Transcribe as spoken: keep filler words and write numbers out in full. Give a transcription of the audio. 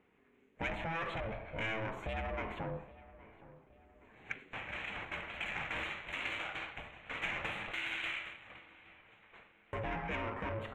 Thanks for watching, and we'll see you next time.